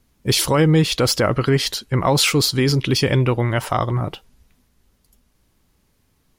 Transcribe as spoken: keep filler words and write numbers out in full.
Ich freue mich, dass der Bericht im Ausschuss wesentliche Änderungen erfahren hat.